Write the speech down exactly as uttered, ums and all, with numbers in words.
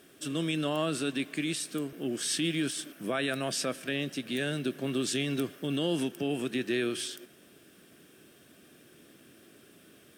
luminosa de Cristo, o Sírius vai à nossa frente, guiando, conduzindo o novo povo de Deus.